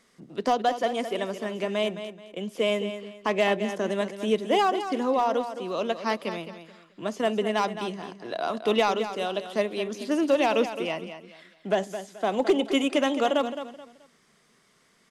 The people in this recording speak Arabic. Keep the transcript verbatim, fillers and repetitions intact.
بتقعد بقى تسألني أسئلة مثلا جماد، إنسان، حاجة بنستخدمها كتير زي عروستي اللي هو عروستي. وأقول لك حاجة كمان مثلا بنلعب بيها، أو تقولي عروستي أقول لك مش عارف إيه، بس مش لازم تقولي عروستي يعني. بس فممكن نبتدي كده نجرب.